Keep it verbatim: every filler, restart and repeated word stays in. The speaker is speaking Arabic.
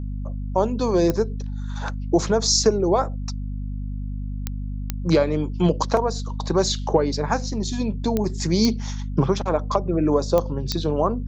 underrated وفي نفس الوقت يعني مقتبس اقتباس كويس. انا حاسس ان سيزون اتنين و تلاتة ما كانوش على قدر الوثائق من سيزون واحد،